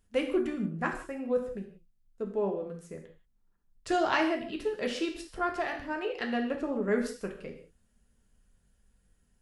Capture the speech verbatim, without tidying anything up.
They could do nothing with me, the Boer woman said, till I had eaten a sheep's trotter and honey and a little roasted cake.